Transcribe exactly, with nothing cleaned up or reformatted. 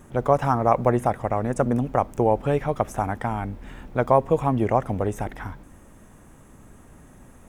แล้วก็ทางบริษัทของเราเนี่ยจำเป็นต้องปรับตัวเพื่อให้เข้ากับสถานการณ์แล้วก็เพื่อความอยู่รอดของบริษัทค่ะ